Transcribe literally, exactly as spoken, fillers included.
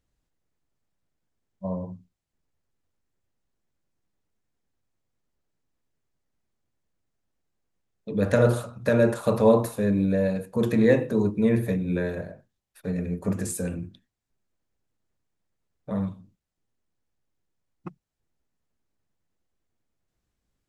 اه. يبقى ثلاث ثلاث خطوات في ال... في كرة اليد، واثنين في ال... في كرة السلة. اه.